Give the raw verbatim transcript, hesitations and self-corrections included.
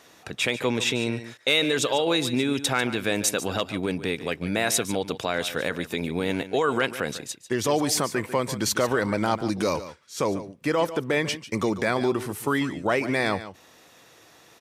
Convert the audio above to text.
Pachinko machine. And there's always new timed events that will help you win big, like massive multipliers for everything you win, or rent frenzies. There's always something fun to discover in Monopoly Go. So get off the bench and go download it for free right now.